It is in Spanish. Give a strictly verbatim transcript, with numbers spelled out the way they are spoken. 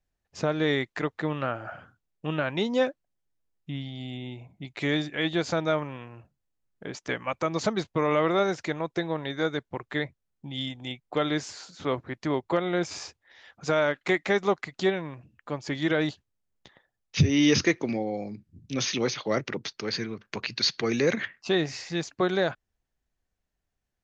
Sale, creo que una, una niña y, y que es- ellos andan este, matando zombies, pero la verdad es que no tengo ni idea de por qué, ni, ni cuál es su objetivo, cuál es, o sea, qué, qué es lo que quieren conseguir ahí. Sí, es que como, no sé si lo vais a jugar, pero pues te voy a hacer un poquito spoiler. Sí, sí, spoilea.